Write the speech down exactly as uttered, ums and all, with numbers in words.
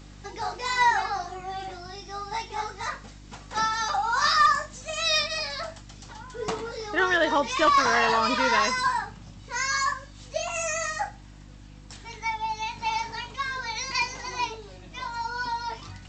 Go, go! Wiggle, wiggle, wiggle, go! Oh, oh, still! They don't really hold still for very long, do they?